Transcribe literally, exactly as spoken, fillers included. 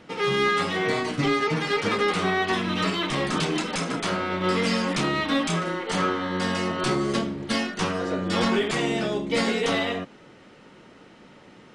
Lo primero que diré